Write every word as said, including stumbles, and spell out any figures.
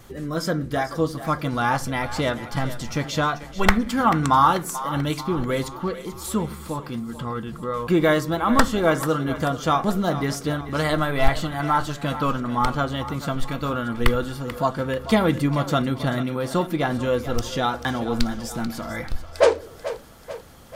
unless I'm that close to fucking last and actually have attempts to trick shot. When you turn on mods and it makes people rage quit, it's so fucking retarded, bro. Okay guys, man, I'm gonna show you guys a little Nuketown shot. It wasn't that distant, but I had my reaction. I'm not just gonna throw it in a montage or anything, so I'm just gonna throw it in a video just for the fuck of it. Can't really do much on Nuketown anyway, so hope you guys enjoy this little shot. I know it wasn't that distant, I'm sorry.